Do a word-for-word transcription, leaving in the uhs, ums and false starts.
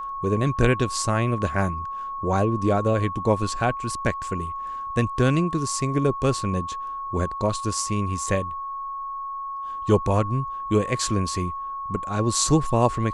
with an imperative sign of the hand, while with the other he took off his hat respectfully. Then turning to the singular personage who had caused this scene, he said, "Your pardon, Your Excellency, but I was so far from